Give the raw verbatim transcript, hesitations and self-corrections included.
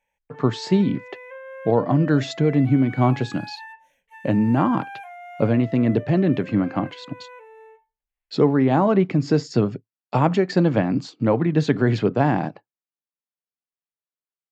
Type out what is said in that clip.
perceived or understood in human consciousness, and not of anything independent of human consciousness. So reality consists of objects and events. Nobody disagrees with that.